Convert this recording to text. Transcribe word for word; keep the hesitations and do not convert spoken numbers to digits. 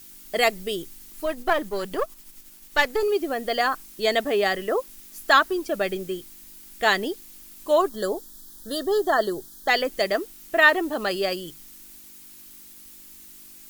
Rugby football board పద్దెనిమిది వందల ఎనభై ఆరులో స్థాపించబడింది, కానీ కోడ్లో విభేదాలు తలెత్తడం ప్రారంభమయ్యాయి.